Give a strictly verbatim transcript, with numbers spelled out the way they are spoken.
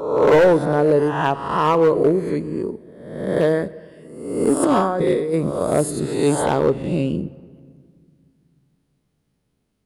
rose not let it have power over you. It's hard for us to face our pain.